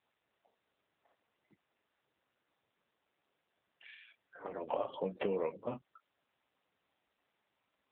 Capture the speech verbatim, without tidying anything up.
그런가? 그건 또 그런가?